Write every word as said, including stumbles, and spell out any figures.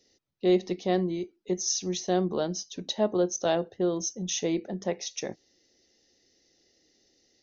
gave the candy its resemblance to tablet-style pills in shape and texture.